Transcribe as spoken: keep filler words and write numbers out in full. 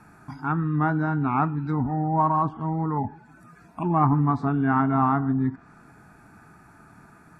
محمدا عبده ورسوله. اللهم صل على عبدك